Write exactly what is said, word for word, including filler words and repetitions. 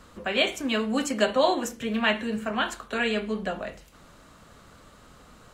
Поверьте мне, вы будете готовы воспринимать ту информацию, которую я буду давать.